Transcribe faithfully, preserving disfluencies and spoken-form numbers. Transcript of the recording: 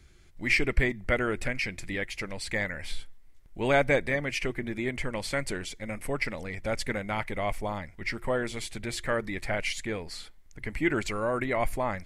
We should have paid better attention to the external scanners. We'll add that damage token to the internal sensors, and unfortunately, that's going to knock it offline, which requires us to discard the attached skills. The computers are already offline,